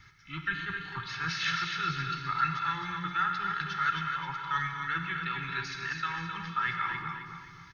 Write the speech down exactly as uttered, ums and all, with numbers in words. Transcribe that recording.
Übliche Prozessschritte sind die Beantragung, Bewertung, Entscheidung, Beauftragung oder Wirken der umgesetzten Änderungen und Freigabe.